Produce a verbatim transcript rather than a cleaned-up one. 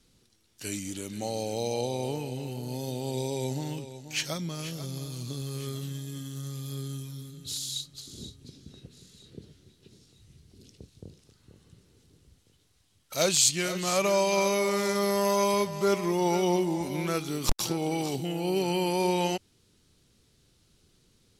غیر ما کم است. اشک مرا به رونق خود